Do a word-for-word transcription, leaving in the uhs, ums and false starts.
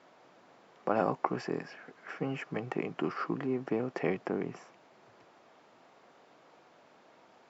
But at all cruises, fringe entered into truly veiled territories.